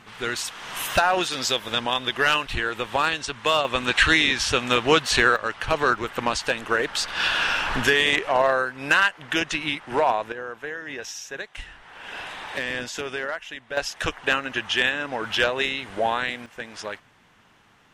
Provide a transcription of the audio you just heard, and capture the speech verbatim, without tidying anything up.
There's thousands of them on the ground here. The vines above and the trees and the woods here are covered with the Mustang grapes. They are not good to eat raw. They're very acidic, and so they're actually best cooked down into jam or jelly, wine, things like that.